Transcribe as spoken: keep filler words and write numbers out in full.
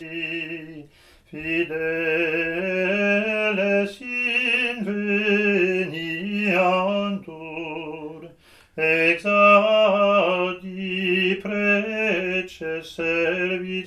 Fideles inveniantur, exaudi preces servit